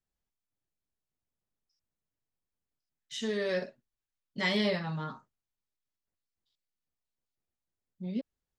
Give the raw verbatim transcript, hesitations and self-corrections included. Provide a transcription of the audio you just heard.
是男演员吗？